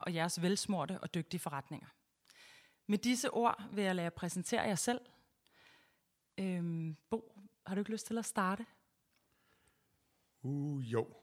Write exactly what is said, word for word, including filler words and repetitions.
og jeres velsmorte og dygtige forretninger. Med disse ord vil jeg lade jer præsentere jer selv. Øhm, Bo, har du ikke lyst til at starte? Uh, jo,